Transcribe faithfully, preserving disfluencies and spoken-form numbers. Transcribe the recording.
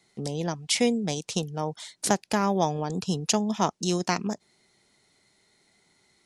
美林邨美田路佛教黃允田中學要搭乜